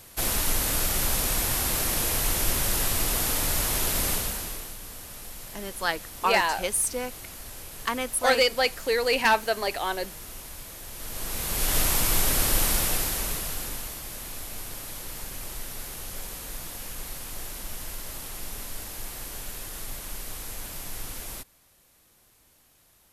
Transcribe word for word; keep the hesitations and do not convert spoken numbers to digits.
And it's like artistic. Yeah. And it's like, or they'd like clearly have them like on a